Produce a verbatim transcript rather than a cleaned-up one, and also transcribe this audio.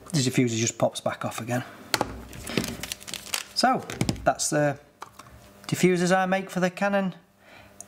the diffuser just pops back off again. So that's the diffusers I make for the Canon